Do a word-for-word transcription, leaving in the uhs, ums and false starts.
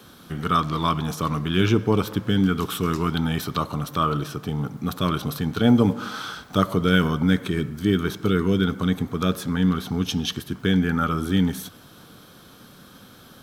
Grad Labin je stvarno bilježio porast stipendija, dok su ove godine isto tako nastavili, sa tim, nastavili smo s tim trendom, tako da evo od neke dvije tisuće dvadeset prve godine po nekim podacima imali smo učeničke stipendije na razini